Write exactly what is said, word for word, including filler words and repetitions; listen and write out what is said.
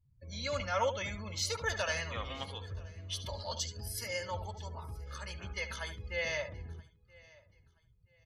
いいようになろうというふうにしてくれたらええのに、いやほんまそうですね。人の人生のことばっかり見て書いて